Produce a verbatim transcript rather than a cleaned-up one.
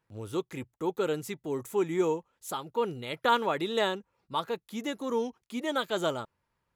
म्हजो cryptocurrency portfolio सामको नेटान वाडिल्ल्यान म्हाका कितें करूं कितें नाका जालां.